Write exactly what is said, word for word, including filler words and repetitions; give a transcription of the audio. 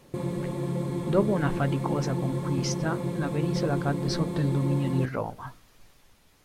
Dopo una faticosa conquista, la penisola cadde sotto il dominio di Roma.